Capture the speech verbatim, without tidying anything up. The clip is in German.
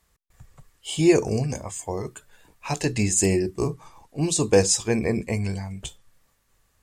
Hier ohne Erfolg, hatte dieselbe umso besseren in England.